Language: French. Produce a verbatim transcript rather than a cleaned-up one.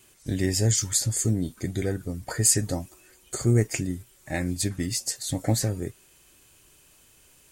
Les ajouts symphoniques de l'album précédent Cruelty and the Beast sont conservés.